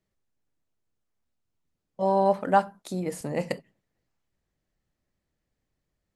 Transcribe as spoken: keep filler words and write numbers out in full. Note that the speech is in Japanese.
おー、ラッキーですね。